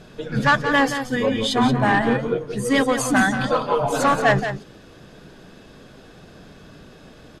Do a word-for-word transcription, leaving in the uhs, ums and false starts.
vingt-neuf rue Jean Bail, zéro cinq, cent avis.